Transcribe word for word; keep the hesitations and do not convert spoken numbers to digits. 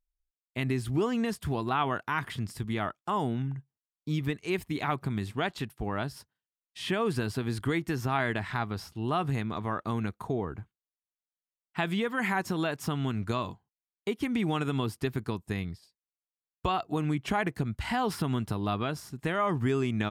and his willingness to allow our actions to be our own, even if the outcome is wretched for us, shows us of his great desire to have us love him of our own accord. Have you ever had to let someone go? It can be one of the most difficult things. But when we try to compel someone to love us, there are really no